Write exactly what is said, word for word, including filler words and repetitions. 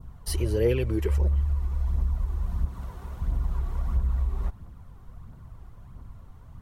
This is really beautiful.